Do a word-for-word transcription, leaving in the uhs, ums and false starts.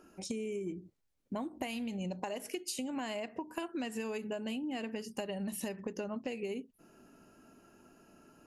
que não tem, menina. Parece que tinha uma época, mas eu ainda nem era vegetariana nessa época, então eu não peguei.